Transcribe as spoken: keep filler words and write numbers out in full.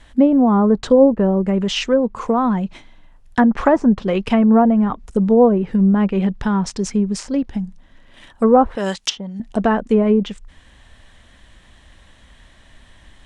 Meanwhile, the tall girl gave a shrill cry, and presently came running up the boy whom Maggie had passed as he was sleeping, a rough urchin about the age of